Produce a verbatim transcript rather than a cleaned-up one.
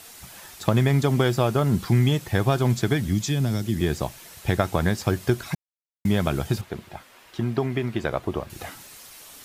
전임 행정부에서 하던 북미 대화 정책을 유지해 나가기 위해서 백악관을 설득한 의미의 말로 해석됩니다. 김동빈 기자가 보도합니다.